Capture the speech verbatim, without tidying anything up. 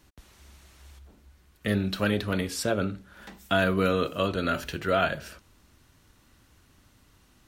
In twenty twenty-seven I will old enough to drive.